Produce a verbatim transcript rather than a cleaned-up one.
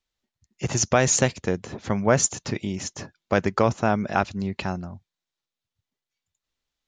It is bisected from west to east by the Gotham Avenue Canal.